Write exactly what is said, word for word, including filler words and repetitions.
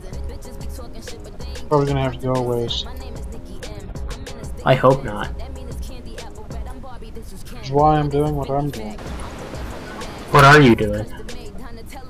Probably gonna have to go away. I hope not. That's why I'm doing what I'm doing. What are you doing?